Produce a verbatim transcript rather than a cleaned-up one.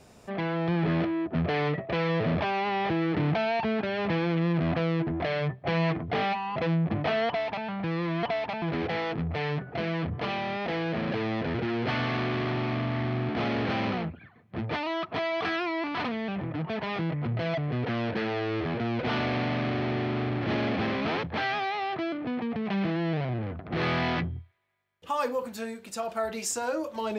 Hi, welcome to Guitar Paradiso. My